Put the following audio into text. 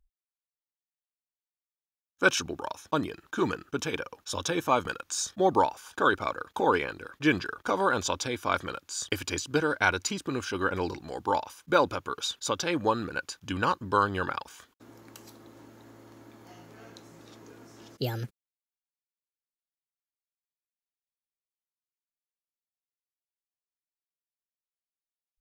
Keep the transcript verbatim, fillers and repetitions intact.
Vegetable broth, onion, cumin, potato. Sauté five minutes. More broth, curry powder, coriander, ginger. Cover and sauté five minutes. If it tastes bitter, add a teaspoon of sugar and a little more broth. Bell peppers. Sauté one minute. Do not burn your mouth. Yum.